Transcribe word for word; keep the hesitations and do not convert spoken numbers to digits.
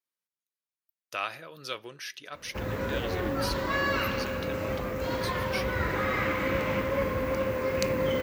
Daher unser Wunsch, die Abstimmung der Resolution auf die September-Tagung zu verschieben.